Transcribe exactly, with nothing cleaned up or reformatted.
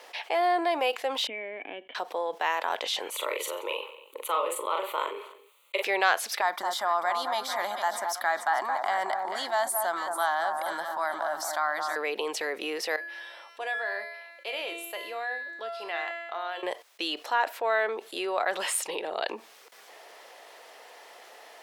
and I make them share a couple bad audition stories with me. It's always a lot of fun. If you're not subscribed to the show already, make sure to hit that subscribe button and leave us some love in the form of stars or ratings or reviews or whatever it is that you're looking at on the platform you are listening on.